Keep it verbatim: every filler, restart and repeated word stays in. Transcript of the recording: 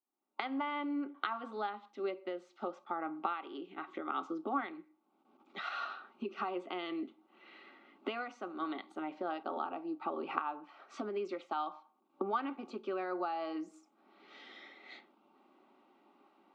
And then I was left with this postpartum body after Miles was born. You guys, and there were some moments, and I feel like a lot of you probably have some of these yourself. One in particular was